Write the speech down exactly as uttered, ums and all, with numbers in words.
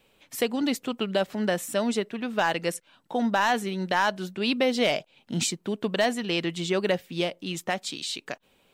Segundo o estudo da Fundação Getúlio Vargas, com base em dados do I B G E, Instituto Brasileiro de Geografia e Estatística.